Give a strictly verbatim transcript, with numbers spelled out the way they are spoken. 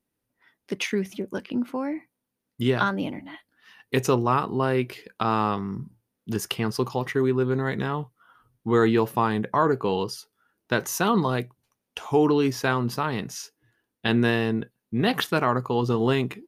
the truth you're looking for yeah. on the internet. It's a lot like um, this cancel culture we live in right now, where you'll find articles that sound like totally sound science. And then next to that article is a link